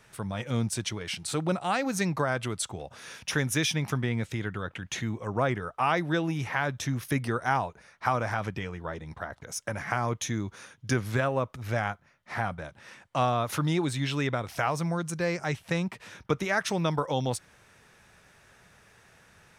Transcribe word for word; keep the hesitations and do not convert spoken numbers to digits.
from my own situation. So when I was in graduate school, transitioning from being a theater director to a writer, I really had to figure out how to have a daily writing practice and how to develop that habit. Uh, for me, it was usually about a thousand words a day, I think, but the actual number almost